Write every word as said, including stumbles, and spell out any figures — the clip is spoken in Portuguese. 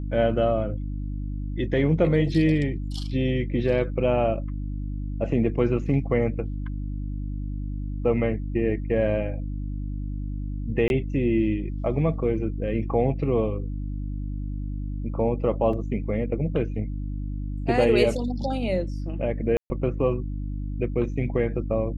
É da hora. E tem um também de, de que já é pra, assim, depois dos cinquenta também, que, que é date, alguma coisa, é encontro, encontro após os cinquenta, alguma coisa assim. Que Sério, daí é, esse eu não conheço. é, que daí é pra pessoas depois dos cinquenta e tal.